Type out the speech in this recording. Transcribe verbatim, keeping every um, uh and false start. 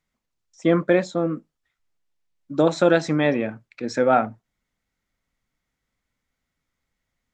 Siempre son dos horas y media que se va.